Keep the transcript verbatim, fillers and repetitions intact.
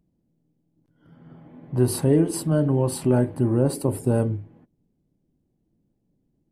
The salesman was like the rest of them.